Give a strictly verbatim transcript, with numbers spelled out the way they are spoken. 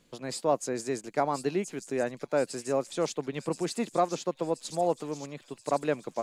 Важная ситуация здесь для команды Liquid, и они пытаются сделать все, чтобы не пропустить. Правда, что-то вот с Молотовым у них тут проблемка.